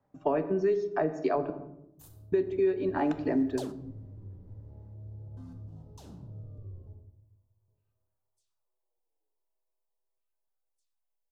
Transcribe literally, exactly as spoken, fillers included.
freuten sich, als die Autotür ihn einklemmte.